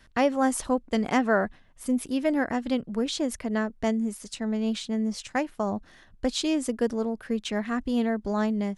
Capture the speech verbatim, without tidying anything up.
I have less hope than ever, since even her evident wishes could not bend his determination in this trifle. But she is a good little creature, happy in her blindness.